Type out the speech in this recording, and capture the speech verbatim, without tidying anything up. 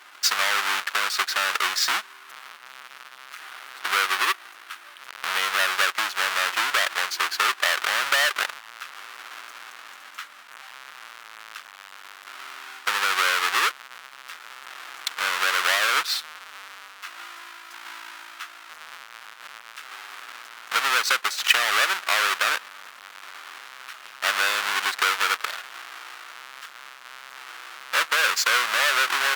So now we read twenty-six hundred A C. So we have a hit. The main router's I P is one ninety-two dot one sixty-eight dot one dot one. Then we're going to go over here. And we're going to wireless. Then we're going to set this to channel eleven. Already done it. And then we just go hit apply. Okay, so now what we want